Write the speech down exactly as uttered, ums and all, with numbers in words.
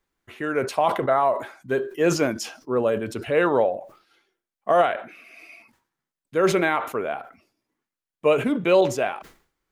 here to talk about that isn't related to payroll? All right, there's an app for that. But who builds apps?